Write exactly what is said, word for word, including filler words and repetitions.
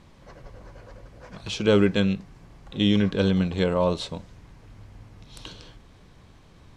I should have written a unit element here also.